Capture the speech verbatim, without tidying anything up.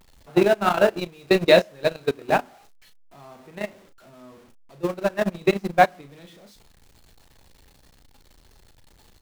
അധികം നാള് ഈ മീഥേൻ ഗ്യാസ് നിലനിൽക്കത്തില്ല. പിന്നെ അതുകൊണ്ട് തന്നെ മീഥേൻസ് ഇമ്പാക്ട് ഡിമിനിഷസ്.